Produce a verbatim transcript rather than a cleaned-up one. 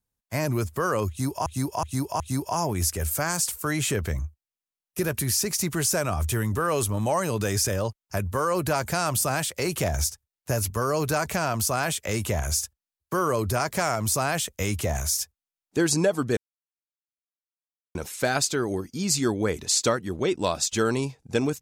And with Burrow, you you you you always get fast, free shipping. Get up to sixty percent off during Burrow's Memorial Day sale at burrow.com slash ACAST. That's burrow.com slash ACAST. burrow.com slash ACAST. There's never been a faster or easier way to start your weight loss journey than with